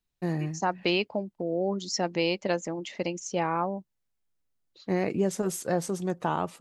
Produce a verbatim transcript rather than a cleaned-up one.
de É, saber compor, de saber trazer um diferencial. é, e essas, essas metáforas